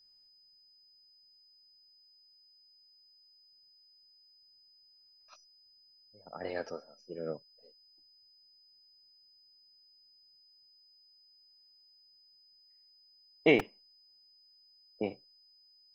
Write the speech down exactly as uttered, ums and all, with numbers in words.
いや、ありがとうございます。いろいろ。ええ、ええ。